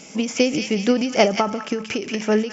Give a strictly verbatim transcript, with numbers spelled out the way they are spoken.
be safe if you do this at a barbecue pit with a